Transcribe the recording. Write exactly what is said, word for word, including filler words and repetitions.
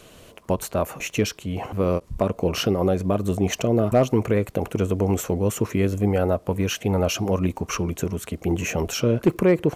podstaw ścieżki w Parku Olszyna. Ona jest bardzo zniszczona. Ważnym projektem, który zdobył mnóstwo głosów, jest wymiana powierzchni na naszym Orliku przy ulicy Rudzkiej pięćdziesiąt trzy. Tych projektów